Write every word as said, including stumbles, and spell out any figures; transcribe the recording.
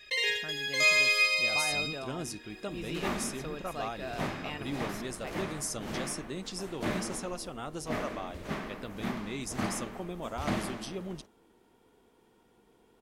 É assim no trânsito e também deve ser no trabalho. Abril é o mês da prevenção de acidentes e doenças relacionadas ao trabalho. É também o mês em que são comemorados o Dia Mundial